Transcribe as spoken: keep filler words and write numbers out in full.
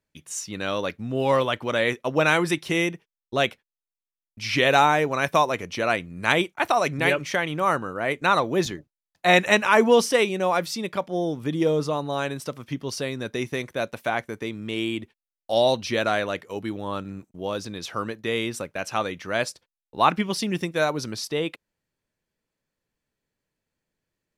It's, you know, like more like what I when I was a kid, like Jedi, when I thought like a Jedi Knight, I thought like knight yep. in shining armor, right? Not a wizard. And and I will say, you know, I've seen a couple videos online and stuff of people saying that they think that the fact that they made all Jedi like Obi-Wan was in his hermit days, like that's how they dressed. A lot of people seem to think that that was a mistake.